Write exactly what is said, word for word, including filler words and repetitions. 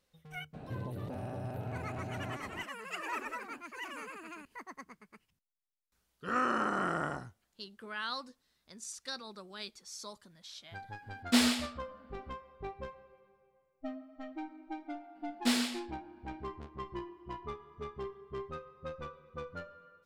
Grrr! He growled and scuttled away to sulk in the shed.